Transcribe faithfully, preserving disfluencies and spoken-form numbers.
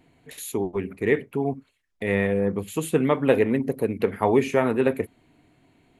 والكريبتو، آه، بخصوص المبلغ اللي انت كنت محوشه يعني دي لك